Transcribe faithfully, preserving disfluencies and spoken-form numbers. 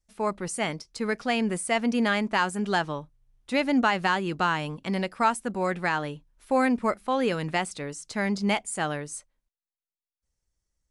four percent to reclaim the seventy-nine thousand level. Driven by value buying and an across-the-board rally, foreign portfolio investors turned net sellers.